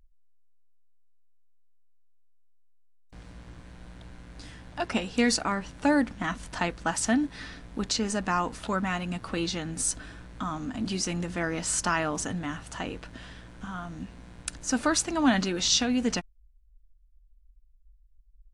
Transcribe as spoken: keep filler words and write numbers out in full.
Okay, here's our third math type lesson, which is about formatting equations um, and using the various styles in math type. Um, so first thing I want to do is show you the difference